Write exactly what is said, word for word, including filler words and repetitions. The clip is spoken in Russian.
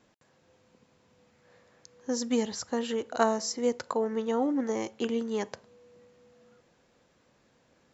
сбер скажи а светка у меня умная или нет